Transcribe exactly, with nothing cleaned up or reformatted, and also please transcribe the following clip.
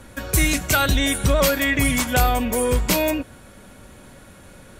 काली गोरड़ी लांबो